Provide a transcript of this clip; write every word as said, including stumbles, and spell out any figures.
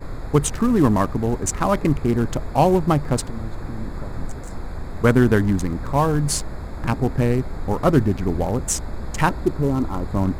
What's truly remarkable is how I can cater to all of my customers' payment preferences. Whether they're using cards, Apple Pay, or other digital wallets, Tap to Pay on iPhone